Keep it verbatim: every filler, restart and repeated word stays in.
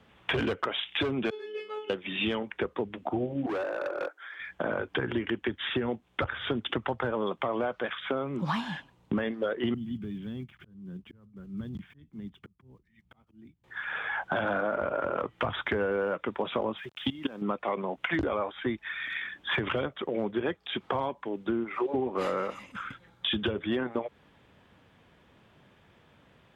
t'as le costume de l'élément de la vision que t'as pas beaucoup. Euh, euh, t'as les répétitions, personne, tu peux pas par- parler à personne. Ouais. Même euh, Émilie Bézin qui fait un job magnifique, mais tu peux pas lui parler euh, parce qu'elle peut pas savoir c'est qui, l'animateur non plus. Alors c'est c'est vrai, on dirait que tu pars pour deux jours, euh, tu deviens non.